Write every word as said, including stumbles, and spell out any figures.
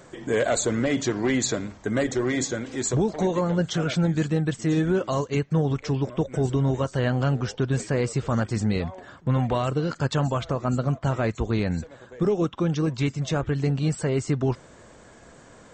Бул кылгандын чыгышынын бирден бир себеби ал этно улутчулдукту колдонууга таянган күчтөрдүн саясий фанатизми. Мунун бардыгы качан башталгандыгын так айтуу кыйын. Бирок өткөн жылы жетинчи апрелден кийин саясий бош